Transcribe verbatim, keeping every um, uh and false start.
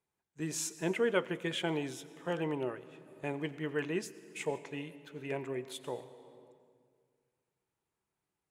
This Android application is preliminary and will be released shortly to the Android store.